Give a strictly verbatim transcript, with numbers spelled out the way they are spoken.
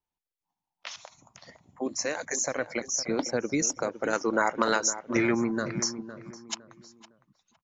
Potser aquesta reflexió servisca per a adonar-me-les d'il·luminats.